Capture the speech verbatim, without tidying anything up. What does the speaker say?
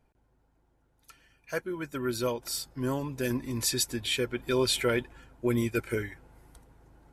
Happy with the results, Milne then insisted Shepard illustrate Winnie the Pooh.